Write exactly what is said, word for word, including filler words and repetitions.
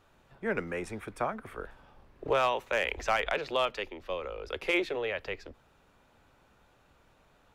You're an amazing photographer. Well, thanks. I, I just love taking photos. Occasionally I take some